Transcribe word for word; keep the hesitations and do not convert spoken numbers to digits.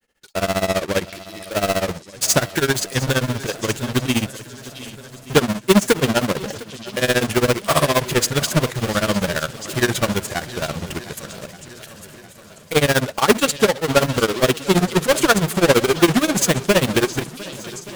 uh, like uh, sectors in them that like you really you instantly memorable, and you're like, oh, okay, so next time I come around there, here's how I'm going to attack that and do it differently. And I just don't remember, like in, in Forza Horizon four, they're, they're doing the same thing. They're,